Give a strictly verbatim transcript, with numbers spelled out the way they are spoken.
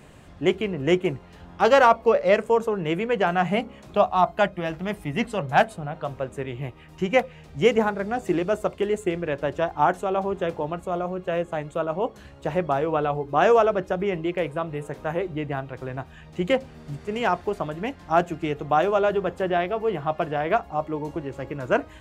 लेकिन लेकिन अगर आपको एयरफोर्स और नेवी में जाना है तो आपका ट्वेल्थ में फिजिक्स और मैथ्स होना कंपलसरी है, ठीक है। ये ध्यान रखना, सिलेबस सबके लिए सेम रहता है, चाहे आर्ट्स वाला हो, चाहे कॉमर्स वाला हो, चाहे साइंस वाला हो, चाहे बायो वाला हो। बायो वाला बच्चा भी एनडीए का एग्जाम दे सकता है, ये ध्यान रख लेना, ठीक है। जितनी आपको समझ में आ चुकी है, तो बायो वाला जो बच्चा जाएगा वो यहाँ पर जाएगा, आप लोगों को जैसा कि नजर